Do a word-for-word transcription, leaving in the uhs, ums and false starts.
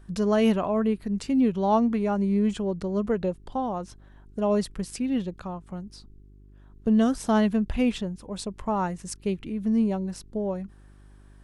The delay had already continued long beyond the usual deliberative pause that always preceded a conference, but no sign of impatience or surprise escaped even the youngest boy.